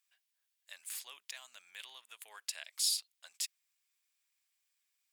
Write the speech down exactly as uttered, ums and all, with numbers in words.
and float down the middle of the vortex until